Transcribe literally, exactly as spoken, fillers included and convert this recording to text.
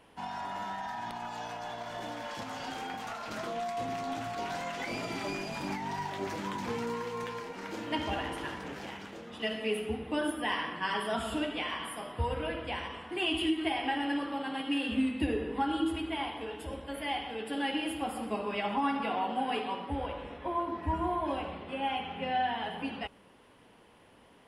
Ne paráználkodjál, és ne facebookozzál, házasodjál, szaporodjál, légy hűtel, mert nem ott van a nagy mély hűtő. Ha nincs mit elkölcs, ott az elkölcs, a nagy részpasszú bagoly, a hangya, a moly, a boly. Oh boy, yeah girl, feedback.